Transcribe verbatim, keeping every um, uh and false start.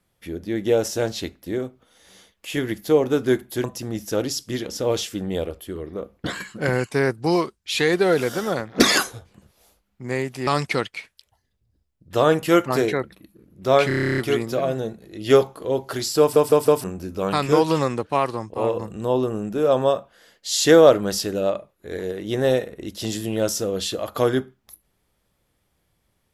yapıyor. Diyor gel sen çek diyor. Kubrick de orada döktürüyor. Antimilitarist bir savaş filmi yaratıyor orada. Evet, evet, bu şey de öyle değil mi? Neydi? Dunkirk. Dunkirk de Dunkirk. Dunkirk Kubrick'in de değil mi? aynen yok o Christopher Nolan'dı Ha, Dunkirk. Nolan'ın da, pardon O pardon. Nolan'ındı ama şey var mesela e, yine İkinci Dünya Savaşı Apocalypse